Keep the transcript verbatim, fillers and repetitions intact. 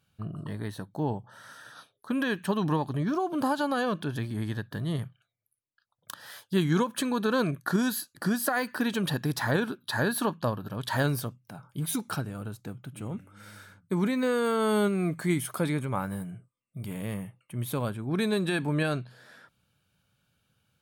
얘기가 있었고, 근데 저도 물어봤거든요. 유럽은 다 하잖아요. 또 저기 얘기를 했더니 이게 유럽 친구들은 그, 그 사이클이 좀 되게 자유, 자연스럽다 그러더라고요. 자연스럽다. 익숙하대요. 어렸을 때부터 좀. 근데 우리는 그게 익숙하지가 좀 않은 게 좀 있어가지고, 우리는 이제 보면